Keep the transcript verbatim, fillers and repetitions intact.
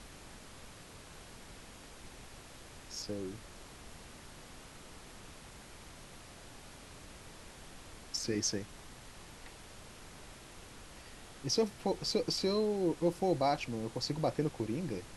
Sei. Sei, sei. E se eu for, se, eu, se eu, eu for o Batman, eu consigo bater no Coringa?